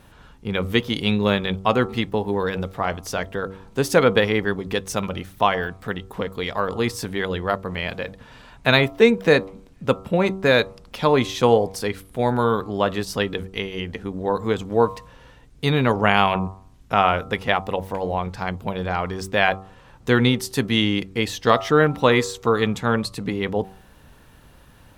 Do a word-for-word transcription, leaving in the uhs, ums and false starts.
you know, Vicki England and other people who are in the private sector, this type of behavior would get somebody fired pretty quickly or at least severely reprimanded. And I think that the point that Kelly Schultz, a former legislative aide who wor- who has worked in and around uh, the Capitol for a long time, pointed out is that there needs to be a structure in place for interns to be able